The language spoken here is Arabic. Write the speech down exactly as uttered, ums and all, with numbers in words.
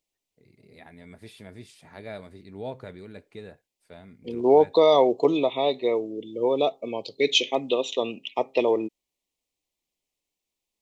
يعني ما فيش ما فيش حاجه، ما فيش، الواقع بيقول لك كده، فاهم؟ انت لو طلعت. الواقع وكل حاجة، واللي هو لأ، ما أعتقدش حد أصلا حتى لو